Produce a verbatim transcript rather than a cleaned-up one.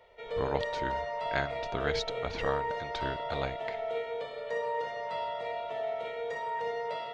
Rorotu and the rest are thrown into a lake.